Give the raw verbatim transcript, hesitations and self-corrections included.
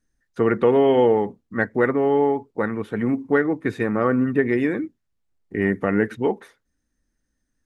Sobre todo, me acuerdo cuando salió un juego que se llamaba Ninja Gaiden eh, para el Xbox.